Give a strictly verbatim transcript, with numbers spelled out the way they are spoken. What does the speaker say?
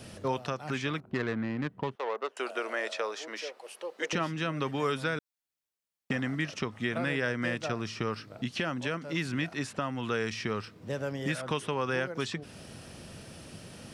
o tatlıcılık geleneğini Kosova'da sürdürmeye çalışmış. Üç amcam da bu özel Türkiye'nin birçok yerine yaymaya çalışıyor. İki amcam İzmit, İstanbul'da yaşıyor. Biz Kosova'da yaklaşık